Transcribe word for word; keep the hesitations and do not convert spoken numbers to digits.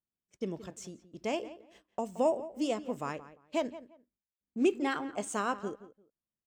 demokrati i dag, og hvor vi er på vej hen. Mit navn er Sara Pedersen.